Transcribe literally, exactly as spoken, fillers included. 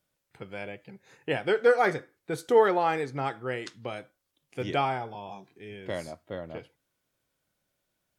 pathetic. And yeah, they're, they're like I said, the storyline is not great, but the yeah. dialogue is fair enough. Fair enough. Just...